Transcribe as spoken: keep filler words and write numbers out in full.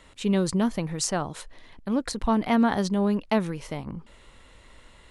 She knows nothing herself, and looks upon Emma as knowing everything.